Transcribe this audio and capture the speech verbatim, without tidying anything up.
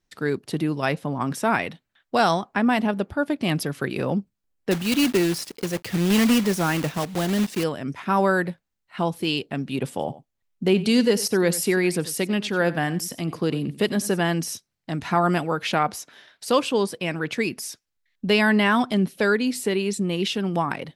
group to do life alongside? Well, I might have the perfect answer for you. The Beauty Boost is a community designed to help women feel empowered, healthy, and beautiful. They do this through a series of signature events, including fitness events, empowerment workshops, socials, and retreats. They are now in thirty cities nationwide,